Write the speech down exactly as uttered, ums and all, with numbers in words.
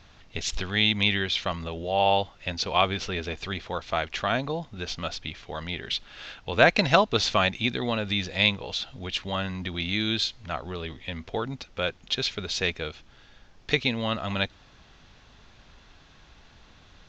It's three meters from the wall, and so obviously as a three, four, five triangle, this must be four meters. Well, that can help us find either one of these angles. Which one do we use? Not really important, but just for the sake of picking one, I'm going to